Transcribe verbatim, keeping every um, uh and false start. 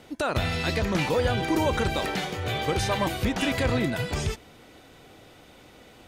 Antara akan menggoyang Purwokerto bersama Fitri Karlina.